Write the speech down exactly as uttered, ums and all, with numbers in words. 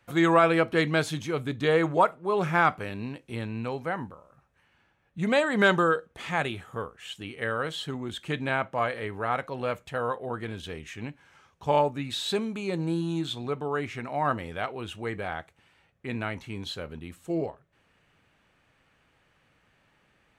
The O'Reilly Update message of the day: what will happen in November? You may remember Patty Hearst, the heiress who was kidnapped by a radical left terror organization called the Symbionese Liberation Army. That was way back in nineteen seventy-four.